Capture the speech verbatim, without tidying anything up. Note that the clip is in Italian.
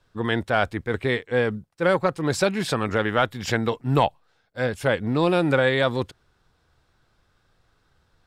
argomentati, perché eh, tre o quattro messaggi sono già arrivati dicendo no, eh, cioè non andrei a votare.